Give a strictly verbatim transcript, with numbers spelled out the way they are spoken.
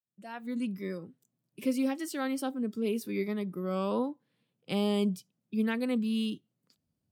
that really grew. Because you have to surround yourself in a place where you're going to grow and you're not going to be